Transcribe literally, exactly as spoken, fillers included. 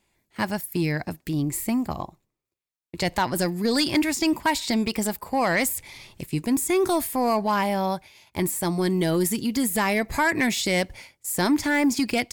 have a fear of being single? Which I thought was a really interesting question because, of course, if you've been single for a while and someone knows that you desire partnership, sometimes you get